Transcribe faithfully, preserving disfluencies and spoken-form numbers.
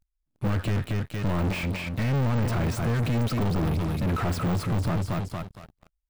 market, launch, and monetize their games globally and across multiple platforms.